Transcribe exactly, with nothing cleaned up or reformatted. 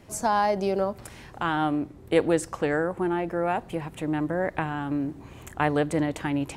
Side, you know. Um, it was clearer when I grew up. You have to remember, um, I lived in a tiny town.